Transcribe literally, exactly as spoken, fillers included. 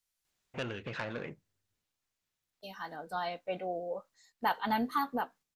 กันเลยคล้ายๆเลยโอเคค่ะเดี๋ยวจอยไปดูแบบอันนั้นภาคแบบ